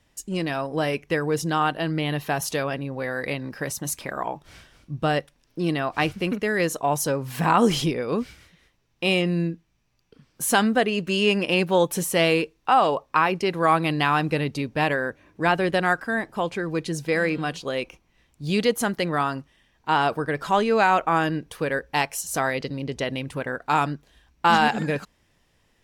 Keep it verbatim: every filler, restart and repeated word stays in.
you know, like there was not a manifesto anywhere in Christmas Carol. But, you know, I think there is also value in somebody being able to say, oh, I did wrong and now I'm going to do better, rather than our current culture, which is very mm-hmm. much like, you did something wrong. Uh, we're going to call you out on Twitter, X. Sorry, I didn't mean to dead name Twitter. Um, uh, I'm going to